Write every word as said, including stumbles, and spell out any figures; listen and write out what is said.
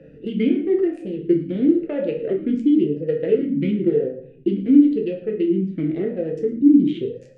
He therefore conceived the grand project of proceeding to the Bay of Bengal in order to get provisions from our boats and English ships.